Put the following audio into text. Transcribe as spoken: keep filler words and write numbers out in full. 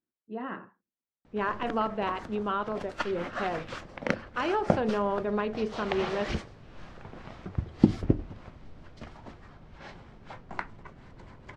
Yeah. Yeah, I love that. You modeled it for your kids. I also know there might be somebody listening.